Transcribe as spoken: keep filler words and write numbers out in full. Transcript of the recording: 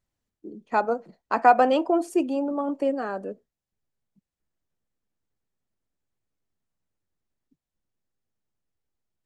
Acaba, acaba nem conseguindo manter nada.